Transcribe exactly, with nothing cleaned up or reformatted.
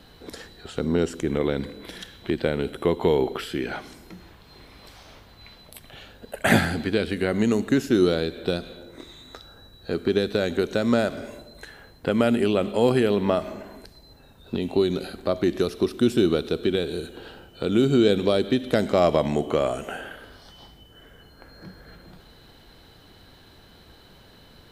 jossa myöskin olen pitänyt kokouksia. Pitäisiköhän minun kysyä, että pidetäänkö tämä, tämän illan ohjelma, niin kuin papit joskus kysyvät, että pide, lyhyen vai pitkän kaavan mukaan?